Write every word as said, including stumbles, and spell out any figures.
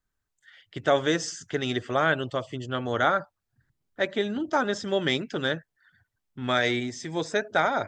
Que talvez, que nem ele falar, ah, não tô afim de namorar, é que ele não tá nesse momento, né? Mas se você tá,